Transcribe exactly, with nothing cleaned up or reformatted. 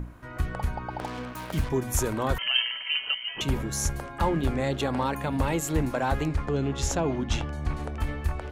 E por dezenove motivos, a Unimed é a marca mais lembrada em plano de saúde.